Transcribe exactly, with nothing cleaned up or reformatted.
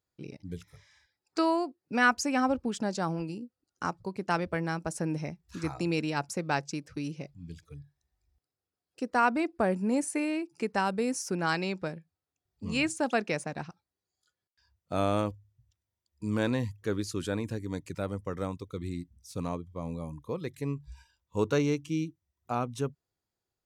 लिए। बिल्कुल। तो मैं आपसे यहाँ पर पूछना चाहूँगी, आपको किताबें पढ़ना पसंद है, हाँ। जितनी मेरी आपसे बातचीत हुई है। बिल्कुल। किताबें पढ़ने से किताबें सुनाने पर ये सफ़र कैसा रहा? आ, मैंने कभी सोचा नहीं था कि मैं किताबें पढ़ रहा हूँ तो कभी सुना भी पाऊँगा उनको, लेकिन होता ये कि आप जब